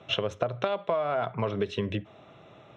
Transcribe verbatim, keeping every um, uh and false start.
вашего стартапа, может быть, эм ви пи